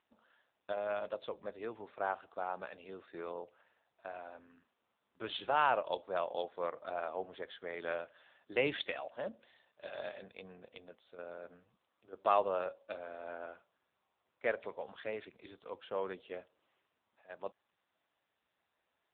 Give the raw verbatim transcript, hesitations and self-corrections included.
Uh, dat ze ook met heel veel vragen kwamen en heel veel um, bezwaren ook wel over uh, homoseksuele leefstijl. Hè? Uh, en in, in het uh, bepaalde uh, kerkelijke omgeving is het ook zo dat je uh, wat